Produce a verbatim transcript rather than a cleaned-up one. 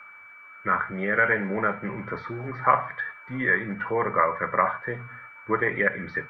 Nach mehreren Monaten Untersuchungshaft, die er in Torgau verbrachte, wurde er im September